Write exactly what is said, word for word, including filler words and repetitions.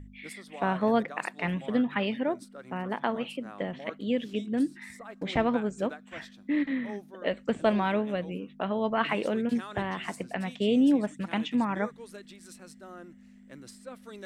فهو ج كان المفروض إنه هيهرب، فلقى واحد فقير جدًا وشبهه بالضبط القصة المعروفة دي، فهو بقى هيقول له: "أنت هتبقى مكاني." وبس ما كانش معرّفه